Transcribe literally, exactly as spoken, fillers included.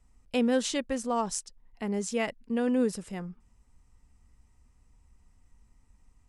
Emil's ship is lost, and as yet no news of him.